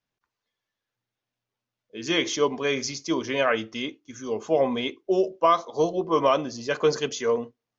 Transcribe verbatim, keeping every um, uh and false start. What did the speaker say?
Les élections préexistaient aux généralités, qui furent formées au par regroupement de ces circonscriptions.